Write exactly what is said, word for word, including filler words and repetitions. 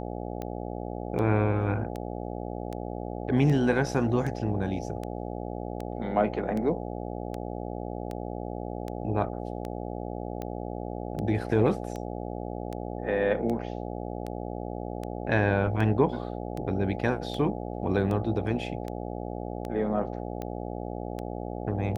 آه مين اللي رسم لوحة الموناليزا؟ مايكل انجلو. لا، دي اختيارات. آه قول. آه فان جوخ ولا بيكاسو ولا ليوناردو دافنشي؟ ليوناردو. تمام.